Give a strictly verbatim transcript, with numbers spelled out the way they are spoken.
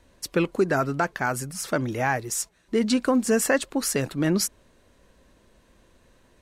pelo cuidado da casa e dos familiares dedicam dezessete por cento menos